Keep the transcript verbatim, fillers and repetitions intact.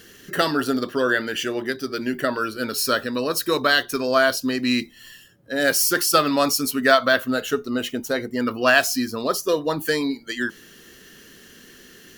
Newcomers into the program this year. We'll get to the newcomers in a second, but let's go back to the last maybe eh, six, seven months since we got back from that trip to Michigan Tech at the end of last season. What's the one thing that you're